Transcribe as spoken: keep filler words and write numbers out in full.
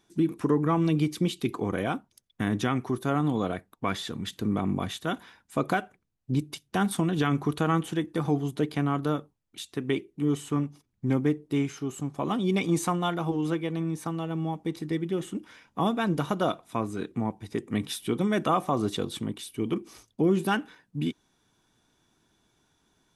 Bir programla gitmiştik oraya. E, can kurtaran olarak başlamıştım ben başta. Fakat gittikten sonra can kurtaran sürekli havuzda kenarda işte bekliyorsun, nöbet değişiyorsun falan. Yine insanlarla havuza gelen insanlarla muhabbet edebiliyorsun. Ama ben daha da fazla muhabbet etmek istiyordum ve daha fazla çalışmak istiyordum. O yüzden bir